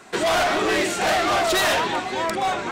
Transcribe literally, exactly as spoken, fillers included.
What police say,